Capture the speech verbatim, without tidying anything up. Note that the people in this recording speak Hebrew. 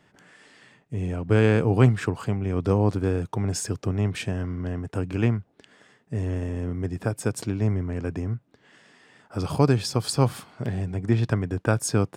הרבה הורים שולחים לי הודעות וכל מיני סרטונים שהם מתרגלים מדיטציה צלילים עם הילדים. אז החודש סוף סוף נקדיש את המדיטציות